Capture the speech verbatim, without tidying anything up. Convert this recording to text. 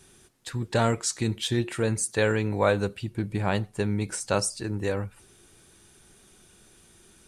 Two darkskinned children staring while the people behind them mix dust in there.